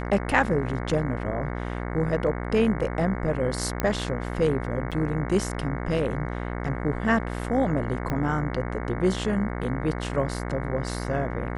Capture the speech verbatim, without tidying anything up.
a cavalry general who had obtained the emperor's special favor during this campaign and who had formerly commanded the division in which Rostov was serving.